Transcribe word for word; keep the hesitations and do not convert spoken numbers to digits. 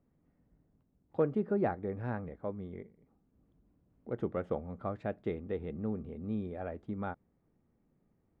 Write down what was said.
คนที่เขาอยากเดินห้างเนี่ยเขามีวัตถุประสงค์ของเขาชัดเจนได้เห็นนู่นเห็นนี่อะไรที่มาก